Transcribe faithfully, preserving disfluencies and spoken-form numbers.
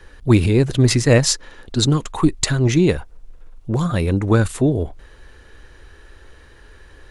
We hear that Missus S does not quit Tangier. Why and wherefore?